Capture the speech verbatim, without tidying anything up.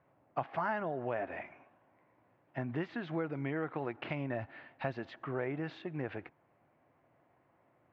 a final wedding. And this is where the miracle at Cana has its greatest significance.